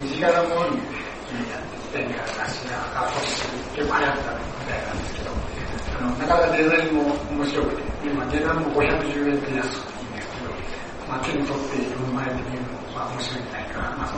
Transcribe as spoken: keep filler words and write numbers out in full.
시간은 뭐 그러니까 가시나 가포시 좀 많이 한다.なかなかデザインも面白くて、今値段もごひゃくじゅうえんで安くていいんですけど、まあ手に取っている前で見るのは面白いんじゃないかな。まあ